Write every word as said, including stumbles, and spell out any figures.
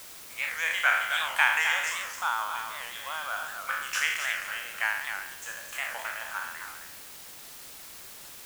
อย่างเงี้ยที่แบบมีโอกาสได้เยอะสุดหรือเปล่าหรือว่าแบบมันมีทริคอะไรในการที่จะแก้ปัญหา